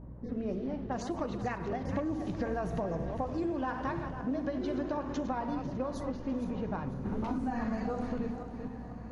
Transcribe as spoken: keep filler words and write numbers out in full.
Zrozumienie, ta suchość w gardle, pojówki, które nas bolą. Po ilu latach my będziemy to odczuwali w związku z tymi wyziewami? Mam znajomego, który